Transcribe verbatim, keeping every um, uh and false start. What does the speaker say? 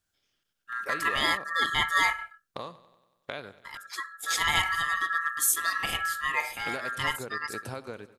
ايوه اه. اه فعلا. لا اتهجرت اتهجرت